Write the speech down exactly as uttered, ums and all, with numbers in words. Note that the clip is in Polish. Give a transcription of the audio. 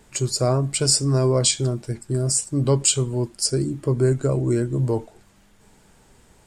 Czuca przesunęła się natychmiast do przewódcy i pobiegła u jego boku.